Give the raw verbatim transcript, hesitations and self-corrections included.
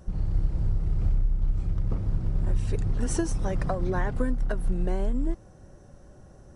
I feel, this is like a labyrinth of men.